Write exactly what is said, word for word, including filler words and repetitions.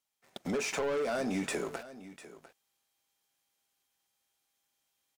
Mish Toy on YouTube. On YouTube.